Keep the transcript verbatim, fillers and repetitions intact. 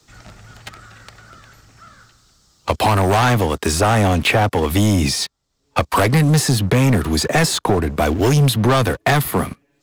Upon arrival at the Zion Chapel of Ease, a pregnant Missus Baynard was escorted by William's brother, Ephraim,